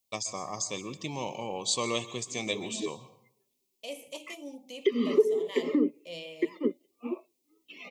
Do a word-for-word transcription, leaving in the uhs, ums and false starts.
hasta, hasta el último o solo es cuestión de gusto? Es, este es un tip personal. Eh,